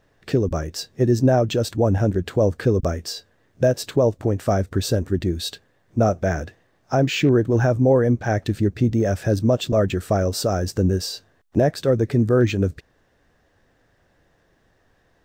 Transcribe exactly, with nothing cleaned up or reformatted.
kilobytes. It is now just one hundred twelve kilobytes. That's twelve point five percent reduced. Not bad. I'm sure it will have more impact if your P D F has much larger file size than this. Next are the conversion of